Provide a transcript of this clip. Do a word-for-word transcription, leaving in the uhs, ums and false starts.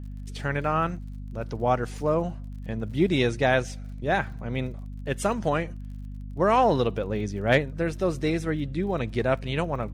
turn it on, let the water flow. And the beauty is, guys, yeah, I mean, at some point, we're all a little bit lazy, right? There's those days where you do want to get up and you don't want to